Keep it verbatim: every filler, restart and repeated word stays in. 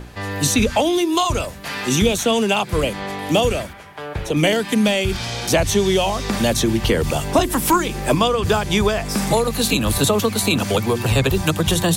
You see, only Moto is U S owned and operated. Moto, it's American-made. That's who we are, and that's who we care about. Play for free at moto dot U S. Moto Casinos, the social casino. Void where prohibited. No purchase necessary.